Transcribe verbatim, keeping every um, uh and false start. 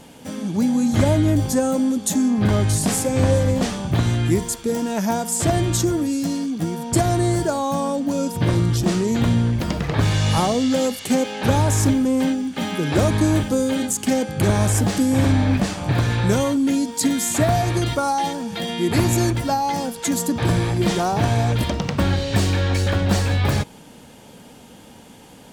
We were young and dumb with too much to say. It's been a half century, we've done it all worth mentioning. Our love kept blossoming, the local birds kept gossiping. No need to say goodbye, it isn't life just to be alive.